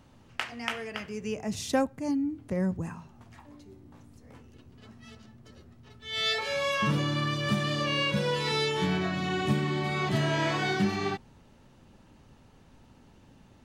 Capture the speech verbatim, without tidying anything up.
And now we're going to do the Ashokan Farewell.